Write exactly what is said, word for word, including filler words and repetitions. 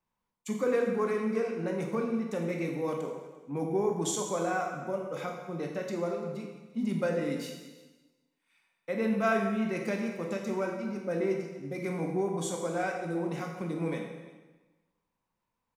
cukalel gorel ngel nani hollita mbege gooto mo goobu sokola gonɗo hakkunde tatiwal ɗiɗi baleeji. eɗen mbaawi wiide kadi ko tatiwal ɗiɗi ɓaleeji mbege mo goobu sokola ina woni hakkunde mumen.